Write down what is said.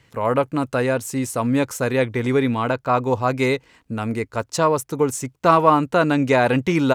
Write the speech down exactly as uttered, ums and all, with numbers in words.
ಪ್ರಾಡಕ್ಟ್ನ ತಯಾರ್ಸಿ ಸಮ್ಯಕ್ ಸರ್ಯಾಗ್ ಡೆಲಿವರಿ ಮಾಡಕ್ಕಾಗೋ ಹಾಗೆ ನಮ್ಗೆ ಕಚ್ಚಾ ವಸ್ತುಗೊಳ್ ಸಿಗ್ತಾವ ಅಂತ ನಂಗ್ ಗ್ಯಾರಂಟಿ ಇಲ್ಲ.